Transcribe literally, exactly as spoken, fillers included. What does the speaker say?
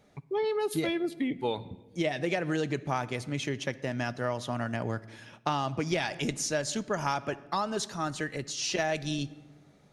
Famous, yeah. famous people. Yeah, they got a really good podcast. Make sure you check them out. They're also on our network. Um, but yeah, it's uh, super hot. But on this concert, it's Shaggy,